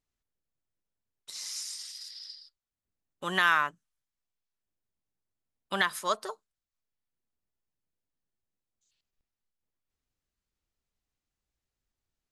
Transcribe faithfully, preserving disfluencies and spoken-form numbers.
S- Una, una foto.